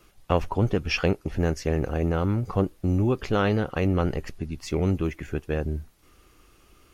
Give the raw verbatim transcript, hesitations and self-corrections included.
Aufgrund der beschränkten finanziellen Einnahmen konnten nur kleine Ein-Mann-Expeditionen durchgeführt werden.